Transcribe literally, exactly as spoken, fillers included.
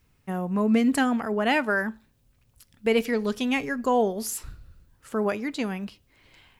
you know, momentum or whatever. But if you're looking at your goals for what you're doing